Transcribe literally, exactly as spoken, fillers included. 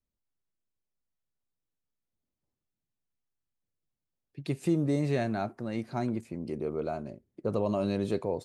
Peki film deyince yani aklına ilk hangi film geliyor böyle hani ya da bana önerecek olsan?